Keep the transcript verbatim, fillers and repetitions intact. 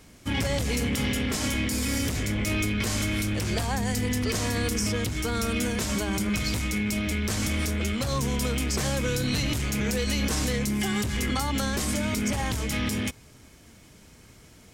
Light glance upon the clouds, momentarily release me from all my self-doubt.